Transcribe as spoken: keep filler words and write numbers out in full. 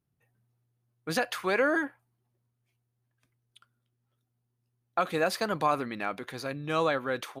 Was that Twitter? Okay, that's gonna bother me now because I know I read